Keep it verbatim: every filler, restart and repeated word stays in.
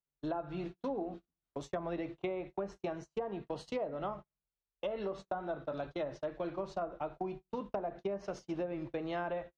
la virtù, possiamo dire, che questi anziani possiedono, è lo standard per la Chiesa, è qualcosa a cui tutta la Chiesa si deve impegnare